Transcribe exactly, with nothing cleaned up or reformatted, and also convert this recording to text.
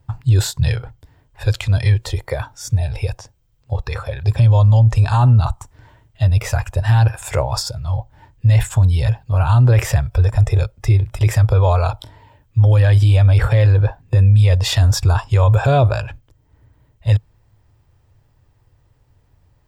just nu för att kunna uttrycka snällhet mot dig själv. Det kan ju vara någonting annat än exakt den här frasen, och Neffon ger några andra exempel. Det kan till, till, till exempel vara: må jag ge mig själv den medkänsla jag behöver. Eller